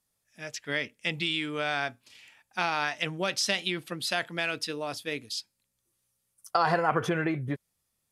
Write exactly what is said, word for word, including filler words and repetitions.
That's great. And do you, uh, uh, and what sent you from Sacramento to Las Vegas? I had an opportunity to do